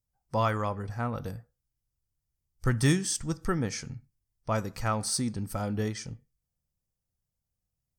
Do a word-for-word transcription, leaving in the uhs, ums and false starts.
by Robert Halliday. Produced with permission by the Chalcedon Foundation.